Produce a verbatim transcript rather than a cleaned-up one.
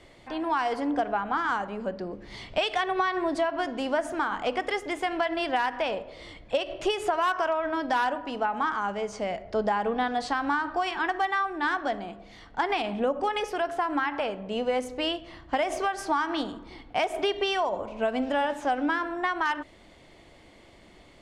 નું આયોજન કરવામાં આવ્યું હતું। એક અનુમાન મુજબ દિવસમાં એકત્રીસ ડિસેમ્બરની રાતે એક થી સવા કરોડનો દારૂ પીવામાં આવે છે। તો દારૂના નશામાં કોઈ અણબનાવ ના બને અને લોકોની સુરક્ષા માટે ડીવાયએસપી હરેશ્વર સ્વામી, એસડીપીઓ રવિન્દ્ર શર્માના માર્ગ